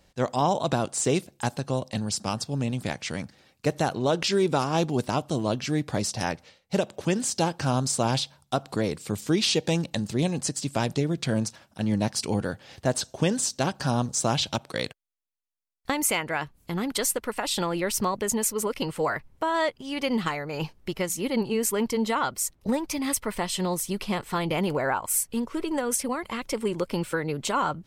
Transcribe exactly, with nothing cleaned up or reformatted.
They're all about safe, ethical, and responsible manufacturing. Get that luxury vibe without the luxury price tag. Hit up quince.com slash upgrade for free shipping and three sixty-five day returns on your next order. That's quince.com slash upgrade. I'm Sandra, and I'm just the professional your small business was looking for. But you didn't hire me because you didn't use LinkedIn Jobs. LinkedIn has professionals you can't find anywhere else, including those who aren't actively looking for a new job,